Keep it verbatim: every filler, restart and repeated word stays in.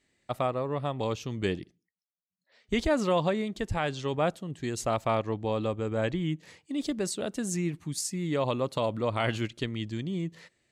سفرها رو هم باهاشون برید. یکی از راه‌های این که تجربتون توی سفر رو بالا ببرید اینه که به صورت زیرپوستی یا حالا تابلو هر جوری که میدونید